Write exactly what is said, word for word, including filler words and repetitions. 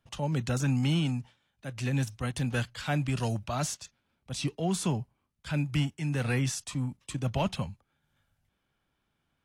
Tom, it doesn't mean that Glenys Breitenberg can be robust, but she also can be in the race to, to the bottom.